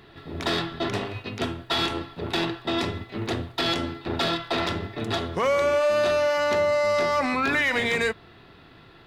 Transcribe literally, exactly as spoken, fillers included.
Oh, I'm living in it.